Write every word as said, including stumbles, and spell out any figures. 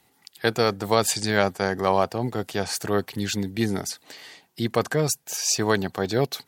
Это двадцать девятая глава о том, как я строю книжный бизнес. И подкаст сегодня пойдет